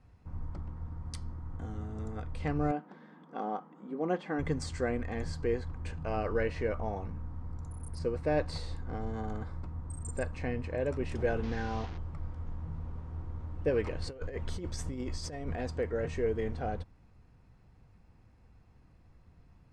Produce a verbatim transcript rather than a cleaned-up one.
Uh, camera, uh, you want to turn constrain aspect uh, ratio on. So with that, uh, with that change added, we should be able to now, there we go, so it keeps the same aspect ratio the entire time.